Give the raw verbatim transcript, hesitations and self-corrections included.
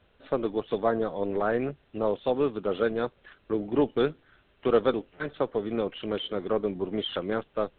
do głosowania online na osoby, wydarzenia lub grupy, które według Państwa powinny otrzymać nagrodę burmistrza miasta